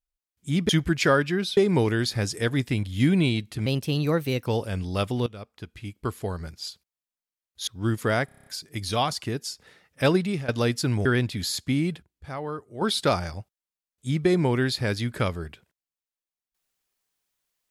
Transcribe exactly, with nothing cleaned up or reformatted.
eBay Superchargers. eBay Motors has everything you need to maintain your vehicle and level it up to peak performance. Roof racks, exhaust kits, L E D headlights, and more. Into speed, power, or style, eBay Motors has you covered.